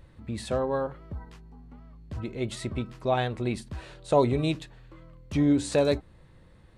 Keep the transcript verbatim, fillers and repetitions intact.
P server, the H C P client list. So you need to select